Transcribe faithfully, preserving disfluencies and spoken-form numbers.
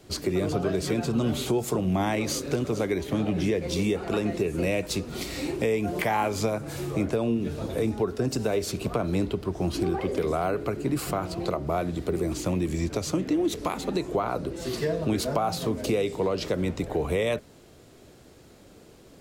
As crianças e adolescentes não sofram mais tantas agressões do dia a dia, pela internet, é, em casa. Então, é importante dar esse equipamento para o Conselho Tutelar para que ele faça o trabalho de prevenção de visitação e tenha um espaço adequado, um espaço que é ecologicamente correto.